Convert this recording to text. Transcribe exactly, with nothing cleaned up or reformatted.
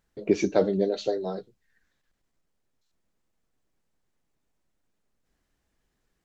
Porque você está vendendo a sua imagem.